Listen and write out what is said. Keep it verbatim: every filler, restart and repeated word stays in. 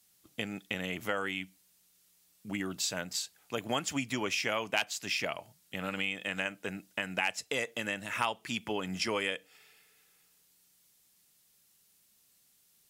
in in a very weird sense. Like once we do a show, that's the show. You know what I mean? And then and, and that's it. And then how people enjoy it